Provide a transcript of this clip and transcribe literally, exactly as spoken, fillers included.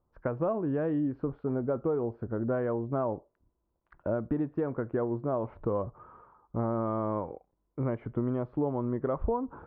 сказал. Я и, собственно, готовился, когда я узнал, перед тем, как я узнал, что, значит, у меня сломан микрофон,